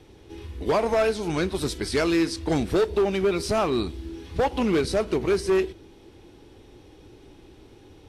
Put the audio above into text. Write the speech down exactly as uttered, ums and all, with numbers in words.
Guarda esos momentos especiales con Foto Universal. Foto Universal te ofrece